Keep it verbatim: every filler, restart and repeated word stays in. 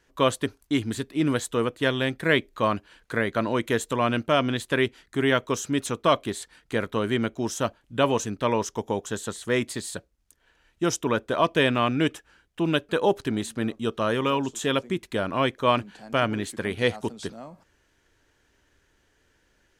Kaasti ihmiset investoivat jälleen Kreikkaan. Kreikan oikeistolainen pääministeri Kyriakos Mitsotakis kertoi viime kuussa Davosin talouskokouksessa Sveitsissä. Jos tulette Ateenaan nyt, tunnette optimismin, jota ei ole ollut siellä pitkään aikaan, pääministeri hehkutti.